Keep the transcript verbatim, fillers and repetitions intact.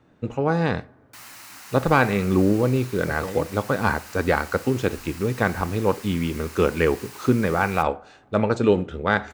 เพราะว่ารัฐบาลเองรู้ว่านี่คืออนาคตแล้วก็อาจจะอยากกระตุ้นเศรษฐกิจด้วยการทำให้รถ อี วี มันเกิดเร็วขึ้นในบ้านเราแล้วมันก็จะรวมถึงว่า